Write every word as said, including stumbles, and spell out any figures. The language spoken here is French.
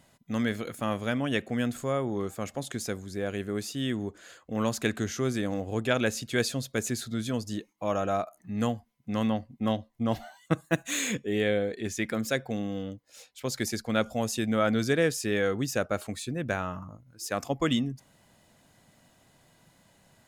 Non, mais vra- enfin, vraiment, il y a combien de fois où, enfin, je pense que ça vous est arrivé aussi, où on lance quelque chose et on regarde la situation se passer sous nos yeux, on se dit, oh là là, non, non, non, non, non. Et, euh, et c'est comme ça qu'on, je pense que c'est ce qu'on apprend aussi à nos, à nos élèves, c'est, euh, oui, ça n'a pas fonctionné, ben, c'est un trampoline.